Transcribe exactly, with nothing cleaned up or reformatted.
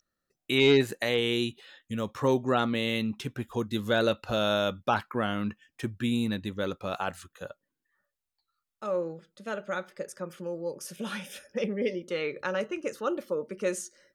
is a, you know, programming, typical developer background to being a developer advocate? Oh, developer advocates come from all walks of life. They really do. And I think it's wonderful because